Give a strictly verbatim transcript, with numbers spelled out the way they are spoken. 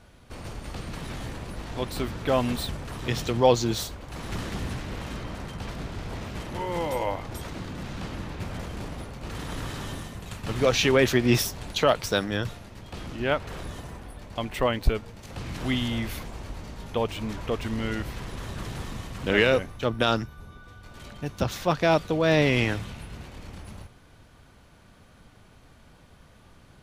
Lots of guns. It's the Rozes. Oh. We've got to shoot away through these trucks then, yeah? Yep. I'm trying to weave, dodge and dodge and move. There we okay. go. Job done. Get the fuck out the way.